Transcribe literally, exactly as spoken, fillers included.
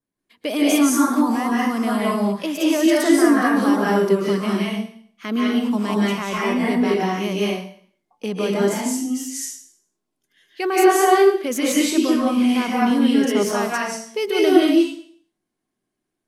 به انسان‌ها کمک کنه و احتیاجات مردم رو برآورده کنه. همین کمک کردن به بقیه عبادت نیست. یا مثلا پزشکی که با مهربانی و لطافت بدون هیچ